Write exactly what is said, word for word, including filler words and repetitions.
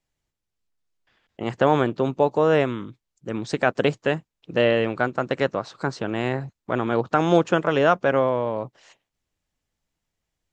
En este momento un poco de, mm, de música triste, de, de un cantante que todas sus canciones, bueno, me gustan mucho en realidad, pero